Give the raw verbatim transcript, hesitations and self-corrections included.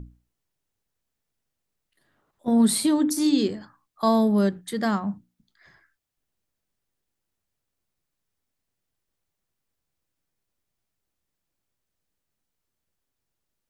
哦，《西游记》哦，我知道。